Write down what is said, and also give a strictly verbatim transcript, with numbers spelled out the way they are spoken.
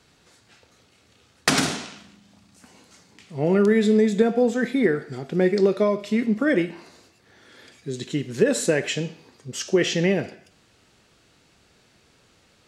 Only reason these dimples are here, not to make it look all cute and pretty, is to keep this section from squishing in.